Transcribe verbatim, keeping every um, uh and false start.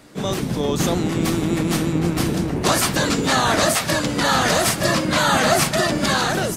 కోసం